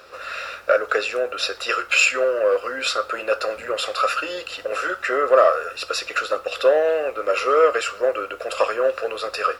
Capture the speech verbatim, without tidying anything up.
à l'occasion de cette irruption russe un peu inattendue en Centrafrique, ont vu que voilà, il se passait quelque chose d'important, de majeur et souvent de, de contrariant pour nos intérêts.